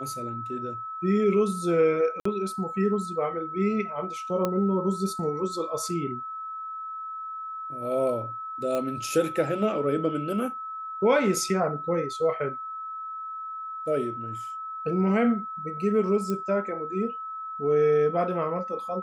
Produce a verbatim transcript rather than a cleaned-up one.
مثلا كده. في رز رز اسمه، في رز بعمل بيه عندي شكارة منه، رز اسمه الرز الأصيل. اه، ده من شركة هنا قريبة مننا. كويس يعني، كويس، هو حلو. طيب ماشي. المهم بتجيب الرز بتاعك يا مدير، وبعد ما عملت الخلطة